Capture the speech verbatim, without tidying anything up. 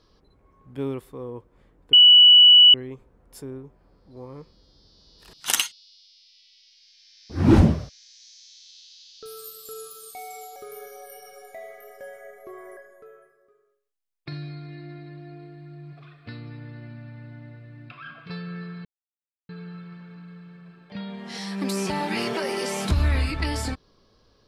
Beautiful. Three, two, one. I'm sorry, but your story isn't